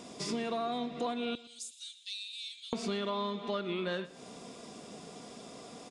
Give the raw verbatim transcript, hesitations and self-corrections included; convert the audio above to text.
صراط المستقيم صراط الذين